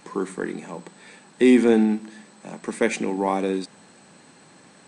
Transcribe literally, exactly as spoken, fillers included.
proofreading help. Even uh, professional writers